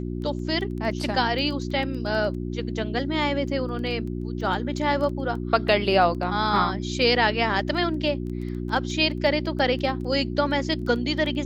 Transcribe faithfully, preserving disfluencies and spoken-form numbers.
तो फिर अच्छा शिकारी उस टाइम जंगल में आए हुए थे, उन्होंने वो जाल बिछाया हुआ पूरा पकड़ लिया होगा। हाँ, हाँ शेर आ गया हाथ में उनके। अब शेर करे तो करे क्या, वो एकदम ऐसे गंदी तरीके